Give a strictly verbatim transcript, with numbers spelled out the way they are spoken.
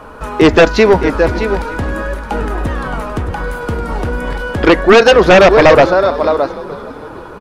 este archivo, este archivo. Recuerden usar las palabras, palabras.